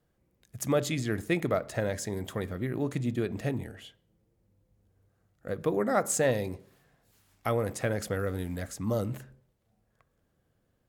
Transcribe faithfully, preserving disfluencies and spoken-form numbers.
It's much easier to think about ten Xing in twenty-five years. Well, could you do it in ten years? Right? But we're not saying, I want to ten X my revenue next month.